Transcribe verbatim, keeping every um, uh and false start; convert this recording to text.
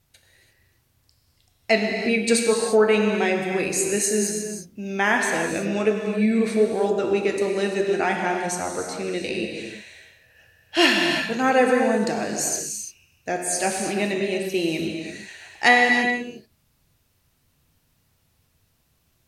and be just recording my voice. This is massive, and what a beautiful world that we get to live in, that I have this opportunity. But not everyone does. That's definitely going to be a theme. And